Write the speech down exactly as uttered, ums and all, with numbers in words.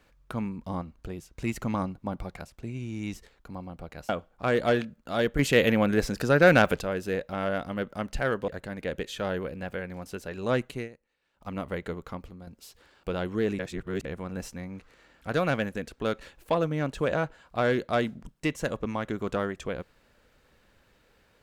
come on, please. Please come on my podcast. Please come on my podcast. Oh, I, I, I appreciate anyone who listens because I don't advertise it. Uh, I'm a, I'm terrible. I kind of get a bit shy whenever anyone says I like it. I'm not very good with compliments, but I really actually appreciate everyone listening. I don't have anything to plug. Follow me on Twitter. I, I did set up a My Google Diary Twitter.